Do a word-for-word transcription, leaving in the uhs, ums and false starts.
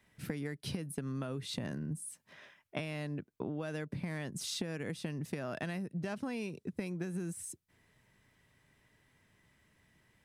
for your kids' emotions and whether parents should or shouldn't feel. And I definitely think this is